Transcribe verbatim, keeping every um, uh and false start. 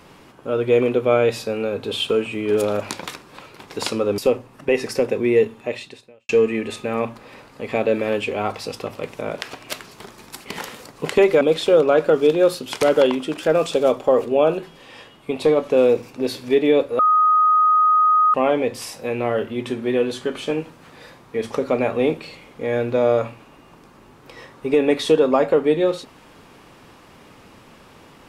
uh, the gaming device, and uh, it just shows you uh, just some of the stuff, basic stuff that we had actually just now showed you just now, like how to manage your apps and stuff like that. Okay guys, make sure to like our video, subscribe to our YouTube channel, check out part one. You can check out the this video uh, Prime, it's in our YouTube video description. You just click on that link, and uh, again, make sure to like our videos.